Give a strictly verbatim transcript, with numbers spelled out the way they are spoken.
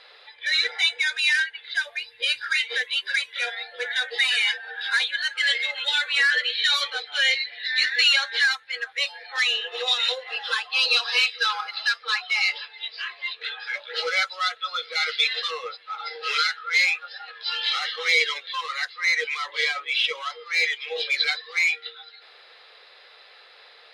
Do you think your reality show reached increase or decrease your, with your fans? Are you looking to do more reality shows or could you see yourself in the big screen doing movies like In Your Act On and stuff like that? Whatever I do, it's got to be good. When I create, I create on fun. I created my reality show. I created movies. I create